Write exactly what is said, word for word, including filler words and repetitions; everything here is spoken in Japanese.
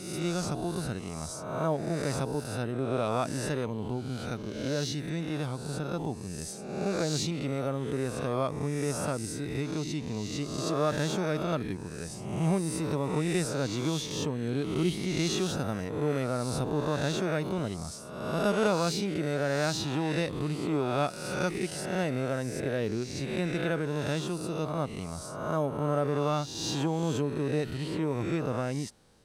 がサポートされています。なお、今回サポートされるブラはイーサリアムのトークン価格 イーアールシーにじゅう で発行されたトークンです。今回の新規銘柄の取り扱いはコインベースサービス提供地域のうち一部は対象外となるということです。日本についてはコインベースが事業縮小による取引停止をしたため、同銘柄のサポートは対象外となります。またブラは新規銘柄や市場で取引量が比較的少ない銘柄に付けられる実験的ラベルの対象通貨となっています。なお、このラベルは市場の状況で取引量が増えた場合に